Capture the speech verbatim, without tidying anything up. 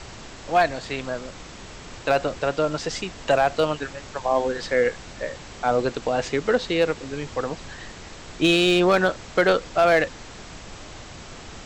Bueno, sí, me, me trato, trato, no sé si trato de mantenerme informado, puede ser eh, algo que te pueda decir, pero sí, de repente me informo. Y bueno, pero a ver,